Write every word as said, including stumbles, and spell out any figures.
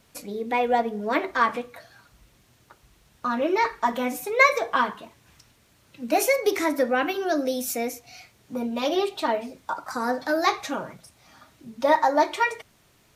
by rubbing one object on an, against another object. This is because the rubbing releases the negative charges called electrons. The electrons